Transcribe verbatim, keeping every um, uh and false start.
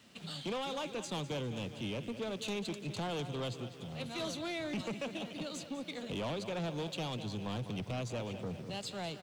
You know, I like that song better than that key. I think you ought to change it entirely for the rest of the time. It feels weird. It feels weird. You always got to have little challenges in life, and you pass that one perfectly. That's right.